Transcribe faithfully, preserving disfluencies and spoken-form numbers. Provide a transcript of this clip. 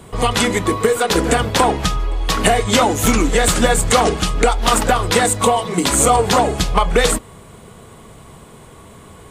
I'm giving the bass and the tempo. Hey yo, Zulu, yes, let's go. Black man's down, yes, call me Zorro. My blaze